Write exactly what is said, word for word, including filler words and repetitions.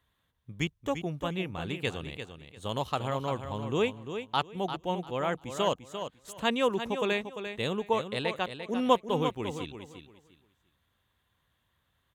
বিত্ত কোম্পানীৰ মালিক এজনে জনসাধাৰণৰ ধন লৈ আত্মগোপন কৰাৰ পিছত স্থানীয় লোকসকলে তেওঁলোকৰ এলেকাত উন্মত্ত হৈ পৰিছিল।